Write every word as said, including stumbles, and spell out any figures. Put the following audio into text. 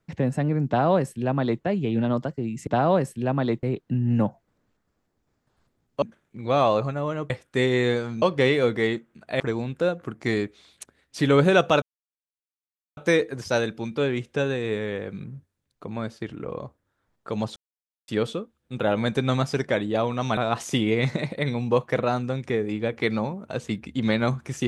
está ensangrentado, es la maleta y hay una nota que dice, "Ensangrentado es la maleta, eh, no". Wow, es una buena... Este, ok, ok. Eh, pregunta, porque si lo ves de la parte, o sea, del punto de vista de, mm, ¿cómo decirlo? Como sucioso, realmente no me acercaría a una manada así, ¿eh? En un bosque random que diga que no, así que, y menos que si